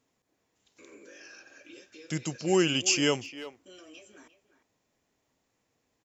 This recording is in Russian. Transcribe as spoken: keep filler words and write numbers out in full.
ты тупой или чем